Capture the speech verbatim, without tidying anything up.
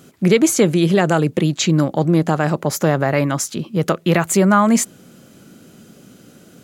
Kde by ste vyhľadali príčinu odmietavého postoja verejnosti? Je to iracionálny